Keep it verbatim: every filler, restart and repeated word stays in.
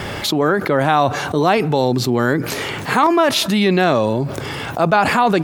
work or how light bulbs work, how much do you know about how the